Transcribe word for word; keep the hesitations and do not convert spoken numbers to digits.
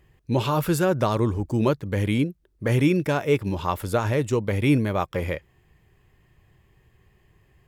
محافظہ دار الحکومت بحرین، بحرین کا ایک محافظہ ہے جو بحرین میں واقع ہے۔